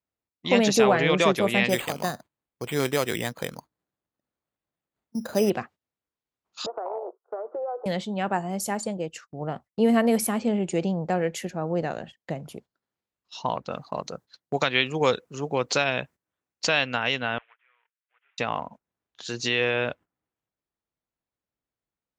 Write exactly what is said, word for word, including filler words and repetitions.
腌制下我就用料酒腌就行吗？我就用料酒腌可以吗？嗯，可以吧。反正反正最要紧的是你要把它的虾线给除了，因为它那个虾线是决定你到时候吃出来味道的感觉。好的好的，我感觉如果如果再再难一难，我就想直接